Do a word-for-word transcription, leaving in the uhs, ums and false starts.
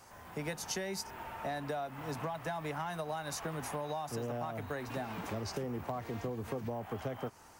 He gets chased and uh, is brought down behind the line of scrimmage for a loss yeah. as the pocket breaks down. Got to stay in the pocket and throw the football, protect the